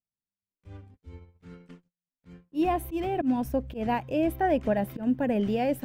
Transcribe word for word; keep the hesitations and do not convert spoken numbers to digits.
Y así de hermoso queda esta decoración para el día de San